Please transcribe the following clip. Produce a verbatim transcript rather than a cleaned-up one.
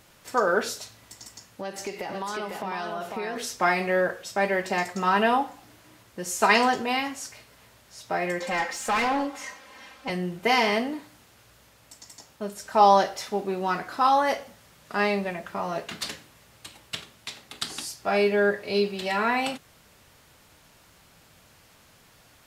First, let's get that let's mono get that file mono up file. here. Spider, Spider Attack Mono, the Silent Mask, Spider Attack Silent, and then let's call it what we want to call it. I am going to call it Spider A V I.